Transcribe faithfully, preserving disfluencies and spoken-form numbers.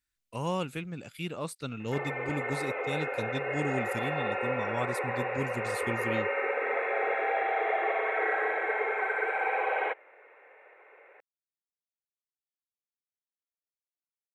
اه الفيلم الاخير اصلا اللي هو ديد بول الجزء الثالث، كان ديد بول والفرين الاتنين مع بعض، اسمه ديد بول فيرسس وولفرين.